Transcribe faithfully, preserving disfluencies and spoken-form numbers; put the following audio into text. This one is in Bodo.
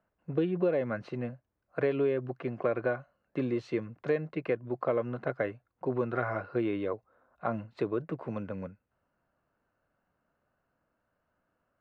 बै बोराय मानसिनो रेलवे बुकिं क्लार्कआ दिल्लीसिम ट्रेन टिकेट बुक खालामनो थाखाय गुबुन राहा होयैयाव आं जोबोद दुखु मोनदोंमोन।